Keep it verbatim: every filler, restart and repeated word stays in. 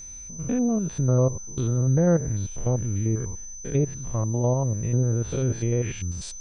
They want to know, from an American's point of view, based upon long and intimate associations.